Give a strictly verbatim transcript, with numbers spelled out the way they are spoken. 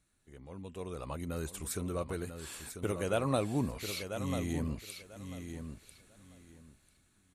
Quemó el motor de la máquina de destrucción de papeles, pero quedaron algunos. Pero quedaron y, algunos. Y,